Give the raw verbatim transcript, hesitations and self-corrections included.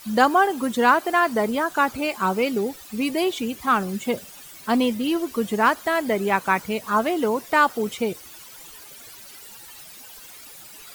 દમણ ગુજરાતના દરિયાકાંઠે આવેલું વિદેશી થાણું છે અને દીવ ગુજરાતના દરિયાકાંઠે આવેલો ટાપુ છે.